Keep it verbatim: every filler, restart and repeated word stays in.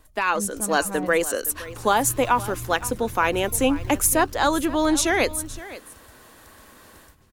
Thousands less than braces. Plus, they offer flexible financing, accept eligible insurance.